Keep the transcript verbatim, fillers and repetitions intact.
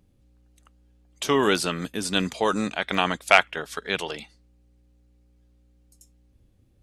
Tourism is an important economic factor for Italy.